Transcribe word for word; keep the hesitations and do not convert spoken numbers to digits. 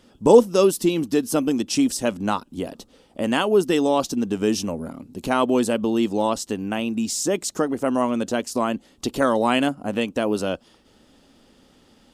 Both those teams did something the Chiefs have not yet, and that was they lost in the divisional round. The Cowboys, I believe, lost in ninety-six, correct me if I'm wrong on the text line, to Carolina. I think that was a